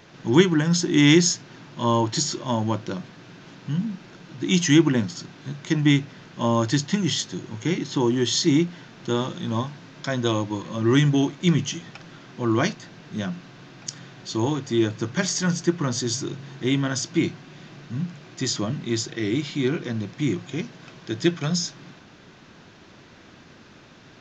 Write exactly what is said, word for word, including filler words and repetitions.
wavelength is uh, this uh, what the, hmm? each wavelength can be uh, distinguished. Okay, so you see the you know kind of uh, rainbow image. All right, yeah. So the the persistence difference is A minus B. Hmm? This one is A here and the B. Okay, the difference